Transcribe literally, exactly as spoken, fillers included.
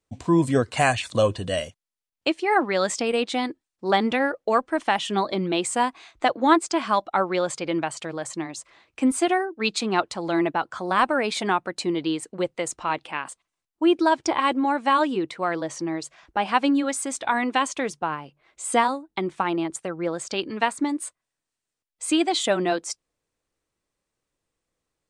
Improve your cash flow today. If you're a real estate agent, lender, or professional in Mesa that wants to help our real estate investor listeners, consider reaching out to learn about collaboration opportunities with this podcast. We'd love to add more value to our listeners by having you assist our investors buy, sell, and finance their real estate investments. See the show notes